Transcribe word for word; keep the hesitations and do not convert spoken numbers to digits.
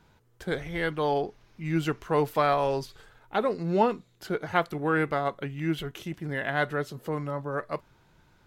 to handle user profiles. I don't want to have to worry about a user keeping their address and phone number up